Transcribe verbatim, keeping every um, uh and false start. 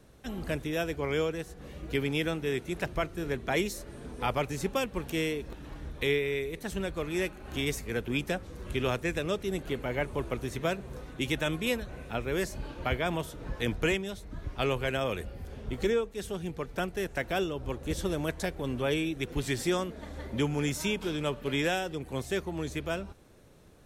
Gran cantidad de corredores que vinieron de distintas partes del país a participar, porque eh, esta es una corrida que es gratuita, que los atletas no tienen que pagar por participar y que también, al revés, pagamos en premios a los ganadores. Y creo que eso es importante destacarlo, porque eso demuestra cuando hay disposición de un municipio, de una autoridad, de un consejo municipal.